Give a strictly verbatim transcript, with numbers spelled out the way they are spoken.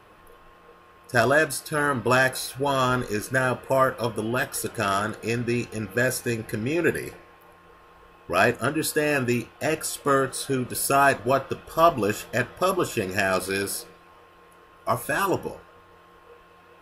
Taleb's term black swan is now part of the lexicon in the investing community, right? Understand the experts who decide what to publish at publishing houses are fallible.